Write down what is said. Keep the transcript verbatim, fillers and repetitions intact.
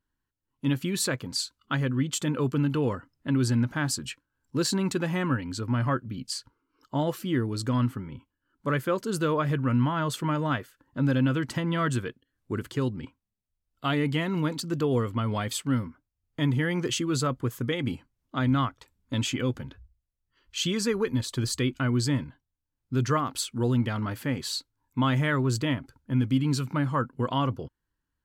In a few seconds, I had reached and opened the door and was in the passage, listening to the hammerings of my heartbeats. All fear was gone from me, but I felt as though I had run miles for my life and that another ten yards of it would have killed me. I again went to the door of my wife's room, and hearing that she was up with the baby, I knocked, and she opened. She is a witness to the state I was in, the drops rolling down my face. My hair was damp, and the beatings of my heart were audible.